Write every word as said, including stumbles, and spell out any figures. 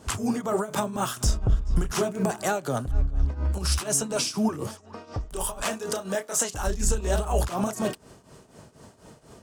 Tun über Rapper Macht, mit Rap immer ärgern und Stress in der Schule. Doch am Ende dann merkt, dass echt all diese Lehrer auch damals mein